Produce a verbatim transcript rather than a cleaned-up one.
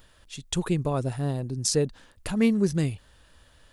She took him by the hand and said, "Come in with me."